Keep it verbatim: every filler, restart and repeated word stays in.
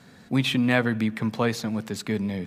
We should never be complacent with this good news.